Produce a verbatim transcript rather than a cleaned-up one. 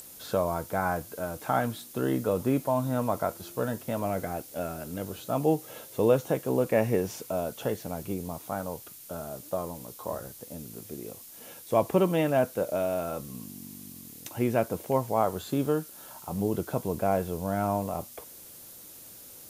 So I got uh, times three, go deep on him. I got the sprinter cam, and I got uh, never stumble. So let's take a look at his uh, traits, and I'll give you my final uh, thought on the card at the end of the video. So I put him in at the, um, he's at the fourth wide receiver. I moved a couple of guys around. I